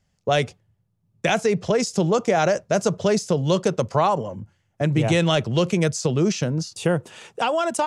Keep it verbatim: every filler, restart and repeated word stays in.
Like, that's a place to look at it. That's a place to look at the problem and begin yeah. like looking at solutions. Sure. I want to talk